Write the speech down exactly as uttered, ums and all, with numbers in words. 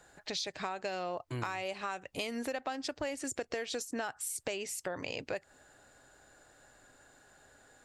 to Chicago, mm. I have ins at a bunch of places, but there's just not space for me. But